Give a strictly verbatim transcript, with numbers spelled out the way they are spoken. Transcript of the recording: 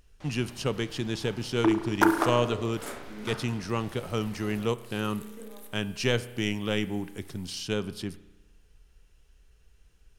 range of topics in this episode, including fatherhood, getting drunk at home during lockdown, and Jeff being labelled a conservative